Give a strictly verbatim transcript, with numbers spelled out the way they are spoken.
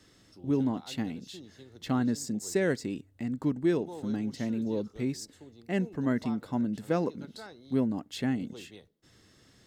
will not change. China's sincerity and goodwill for maintaining world peace and promoting common development will not change.